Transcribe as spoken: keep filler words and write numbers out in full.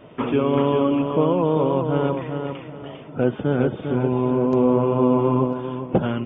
جان خواهم پس از تو